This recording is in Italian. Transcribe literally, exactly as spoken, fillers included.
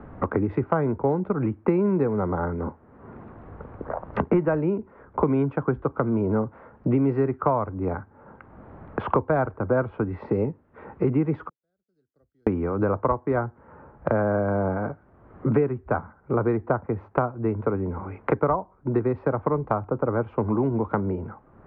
che gli si fa incontro, gli tende una mano e da lì comincia questo cammino di misericordia scoperta verso di sé e di riscoperta del proprio io, della propria eh, verità, la verità che sta dentro di noi, che però deve essere affrontata attraverso un lungo cammino.